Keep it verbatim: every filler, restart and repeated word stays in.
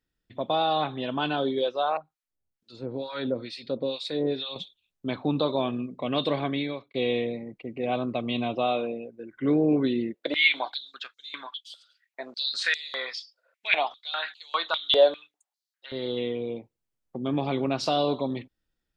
mis papás, mi hermana vive allá, entonces voy, los visito a todos ellos, me junto con, con otros amigos que, que quedaron también allá de- del club y primos, tengo muchos primos. Entonces, bueno, cada vez que voy también eh, comemos algún asado con mis